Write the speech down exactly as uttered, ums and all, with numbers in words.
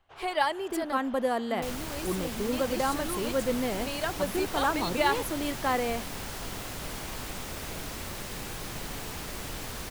காண்பது அல்ல, உன்னை தூங்க விடாமல் செய்வதுன்னு அப்துல் கலாம் அருமையா சொல்லியிருக்காரே.